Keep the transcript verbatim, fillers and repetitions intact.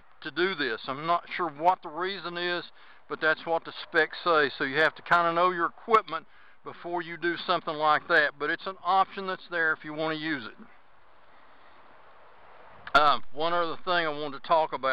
to do this. I'm not sure what the reason is, but that's what the specs say. So you have to kind of know your equipment before you do something like that. But it's an option that's there if you want to use it. Um, one other thing I wanted to talk about.